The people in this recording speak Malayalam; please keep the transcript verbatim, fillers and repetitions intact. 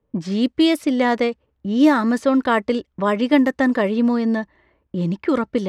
ജി.പി.എസ്. ഇല്ലാതെ ഈ ആമസോൺ കാട്ടിൽ വഴി കണ്ടെത്താൻ കഴിയുമോ എന്ന് എനിക്ക് ഉറപ്പില്ല.